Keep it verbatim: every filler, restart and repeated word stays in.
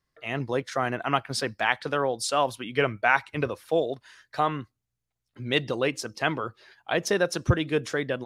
and Blake Treinen, I'm not going to say back to their old selves, but you get them back into the fold come mid to late September, I'd say that's a pretty good trade deadline